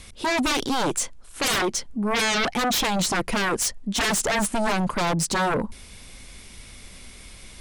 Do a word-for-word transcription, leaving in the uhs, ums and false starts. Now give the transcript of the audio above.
Here they eat, fight, grow, and change their coats, just as the young crabs do.